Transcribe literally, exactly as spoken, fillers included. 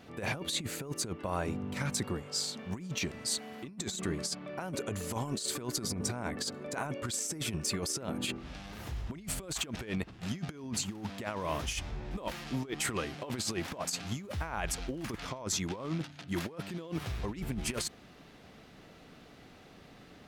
that helps you filter by categories, regions, industries, and advanced filters and tags to add precision to your search. When you first jump in, you build your garage. Not literally, obviously, but you add all the cars you own, you're working on, or even just